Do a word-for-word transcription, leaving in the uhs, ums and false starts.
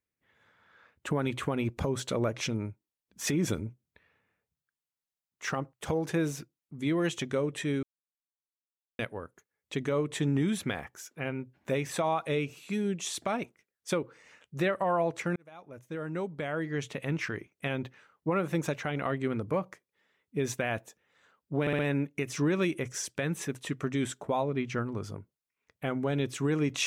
twenty twenty post-election season, Trump told his viewers to go to network, to go to Newsmax, and they saw a huge spike. So there are alternative outlets. There are no barriers to entry. And one of the things I try and argue in the book is that when it's really expensive to produce quality journalism, and when it's really cheap